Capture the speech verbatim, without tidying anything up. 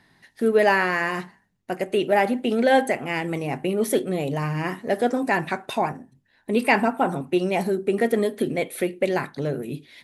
คือเวลาปกติเวลาที่ปิ๊งเลิกจากงานมาเนี่ยปิ๊งรู้สึกเหนื่อยล้าแล้วก็ต้องการพักผ่อนวันนี้การพักผ่อนของปิ๊งเนี่ยคือปิ๊งก็จะนึกถึง Netflix เป็นหลักเลย